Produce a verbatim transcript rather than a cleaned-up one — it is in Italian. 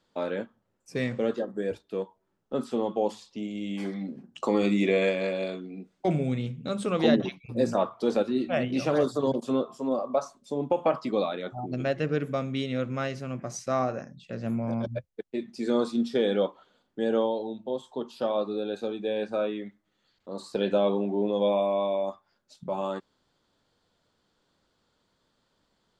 fare, Sì, però ti avverto, non sono posti, mh, come dire, mh, comuni, non sono viaggi comuni. comuni. Esatto, esatto. Meglio, Diciamo che meglio. sono, sono, sono, abbast- sono un po' particolari No, le alcuni. mete per bambini ormai sono passate, cioè siamo... Eh, perché ti sono sincero, mi ero un po' scocciato delle solite, sai, la nostra età, comunque uno va a Spagna,